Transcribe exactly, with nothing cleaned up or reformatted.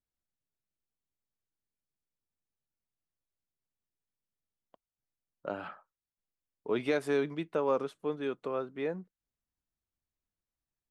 Ah, oiga, ese invitado ha respondido todas bien.